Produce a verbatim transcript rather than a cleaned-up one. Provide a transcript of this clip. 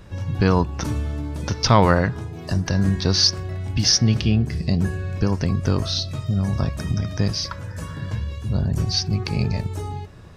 build the tower and then just be sneaking and building those, you know, like like this, like sneaking and